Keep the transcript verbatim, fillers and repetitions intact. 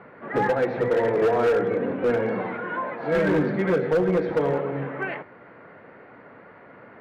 device with all the wires and everything. Steven is holding his phone.